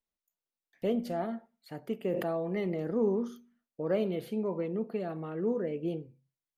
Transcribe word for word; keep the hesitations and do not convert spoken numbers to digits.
Pentsa, zatiketa honen erruz, orain ezingo genuke ama lur egin.